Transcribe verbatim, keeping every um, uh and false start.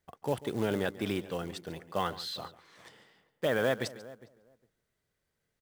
kohti unelmia tilitoimistoni kanssa. www